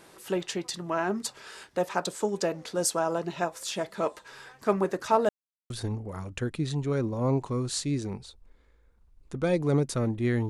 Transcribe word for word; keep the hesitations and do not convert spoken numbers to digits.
flea treated and wormed. They've had a full dental as well and a health check-up. Come with a collar. And wild turkeys enjoy long closed seasons. The bag limits on deer and